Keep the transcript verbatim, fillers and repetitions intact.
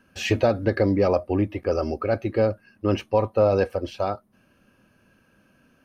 La necessitat de canviar la política democràtica no ens porta a defensar